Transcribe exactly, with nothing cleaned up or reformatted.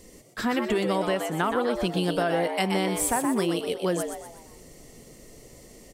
kind of doing all this and not really thinking about it. And then suddenly it was